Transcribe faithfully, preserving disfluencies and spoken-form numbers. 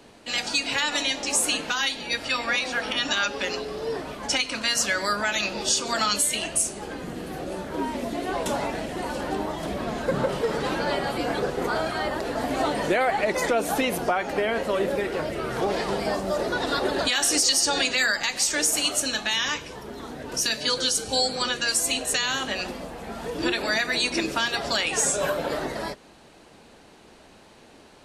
And if you have an empty seat by you, if you'll raise your hand up and take a visitor, we're running short on seats. There are extra seats back there, so if they can. Yasis just told me there are extra seats in the back, so if you'll just pull one of those seats out and put it wherever you can find a place.